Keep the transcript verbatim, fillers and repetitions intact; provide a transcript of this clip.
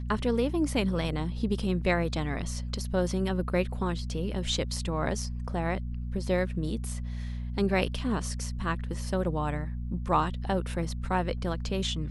After leaving Saint Helena, he became very generous, disposing of a great quantity of ship's stores, claret, preserved meats, and great casks packed with soda water, brought out for his private delectation